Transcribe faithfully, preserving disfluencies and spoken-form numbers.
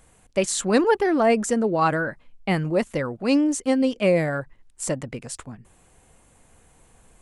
"They swim with their legs in the water and with their wings in the air," said the biggest one.